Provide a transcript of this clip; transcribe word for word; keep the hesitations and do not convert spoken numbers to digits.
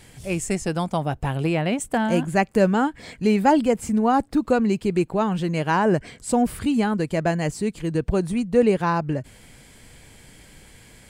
Et c'est ce dont on va parler à l'instant. Exactement. Les Valgatinois, tout comme les Québécois en général, sont friands de cabanes à sucre et de produits de l'érable.